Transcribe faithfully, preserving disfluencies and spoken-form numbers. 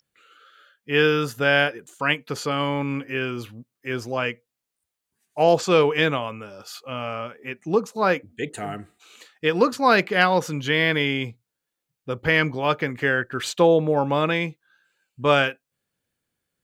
is that Frank Tassone is is like also in on this. Uh, it looks like big time. It looks like Allison Janney, the Pam Gluckin character, stole more money, but